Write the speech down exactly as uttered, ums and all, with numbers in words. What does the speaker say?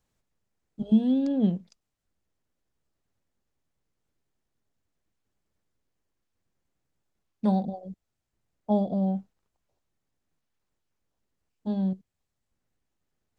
음, 어, 어, 어, 어, 음.